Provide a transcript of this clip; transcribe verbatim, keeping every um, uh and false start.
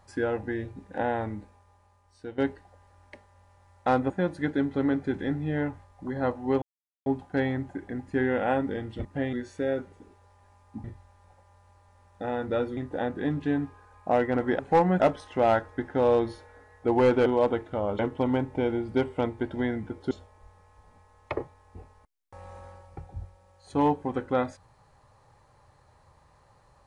C R V and Civic. And the fields get implemented in here. We have weld paint, interior and engine paint. We said, and as paint and engine are going to be format abstract because the way they do other cars implemented is different between the two. So for the class